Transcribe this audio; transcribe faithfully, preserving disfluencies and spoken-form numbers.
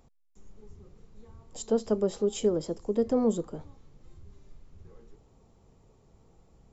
что с тобой случилось откуда эта музыка